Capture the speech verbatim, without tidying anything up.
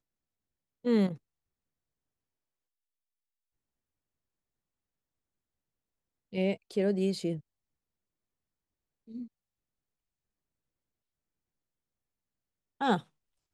Mm. E chi lo dici? Ah,